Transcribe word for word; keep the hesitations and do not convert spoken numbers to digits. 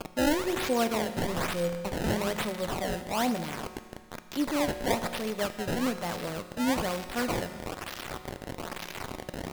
Even before they existed as a miniature little almanac, Aesop actually represented that work in his own person.